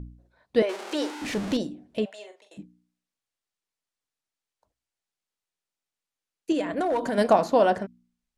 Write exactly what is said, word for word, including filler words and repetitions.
对 B 是 B，A B 的 B。D 啊，那我可能搞错了，可能